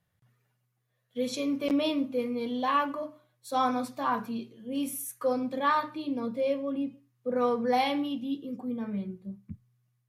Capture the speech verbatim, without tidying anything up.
Recentemente nel lago sono stati riscontrati notevoli problemi di inquinamento.